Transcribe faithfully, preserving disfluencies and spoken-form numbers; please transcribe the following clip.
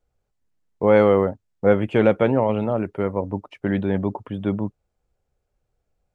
Ouais, ouais, ouais. Ouais, vu que la panure, en général, elle peut avoir beaucoup, tu peux lui donner beaucoup plus de boue.